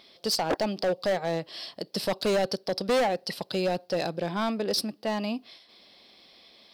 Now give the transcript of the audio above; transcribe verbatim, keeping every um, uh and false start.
تسعة تم توقيع اتفاقيات التطبيع، اتفاقيات أبراهام بالاسم الثاني.